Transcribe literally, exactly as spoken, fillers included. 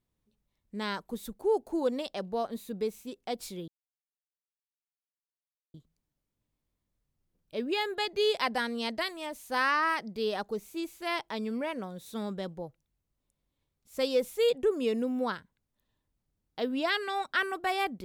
Na kusukuukuu ne ɛbɔ nso bɛsi akyire yi. Ewiem bɛdi adanneadanneɛ saa de akɔsi sɛ anwummerɛ nnɔnson bɛbɔ. Sɛ yɛsi dumienu mu a, awia no ano bɛyɛ de.